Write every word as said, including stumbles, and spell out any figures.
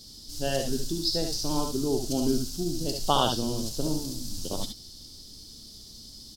Faibles tous ces sanglots qu'on ne pouvait pas entendre.